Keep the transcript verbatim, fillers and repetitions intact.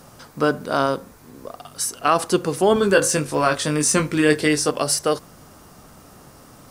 But uh, after performing that sinful action, it's simply a case of astaghfirullah.